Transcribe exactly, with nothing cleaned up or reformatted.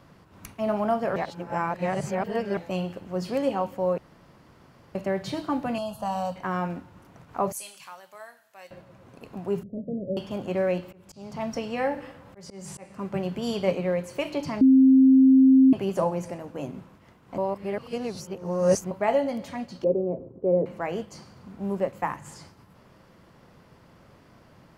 You know, one of the reactions about the circular thing was really helpful. If there are two companies that um, of same caliber, but with company A can iterate fifteen times a year versus company B that iterates fifty times, B is always going to win. So was, rather than trying to get it, get it right, move it fast.